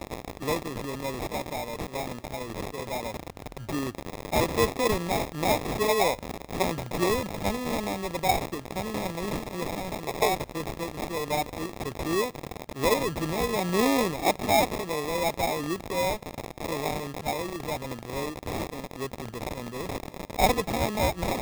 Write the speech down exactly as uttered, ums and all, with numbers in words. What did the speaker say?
Locals you'll notice stuff out of Roman College about the I prefer not not to go up. Because George Cunningham under the basket, Cunningham recently attempted the pass to show that for two. Later, Jamila Moon up top for the layup alley-oop there. So Roman College is having a great with the defender. Out of the timeout,